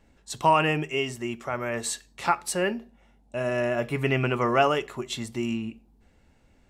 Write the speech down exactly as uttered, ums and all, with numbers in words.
Supporting him is the Primaris captain, uh, giving him another relic, which is the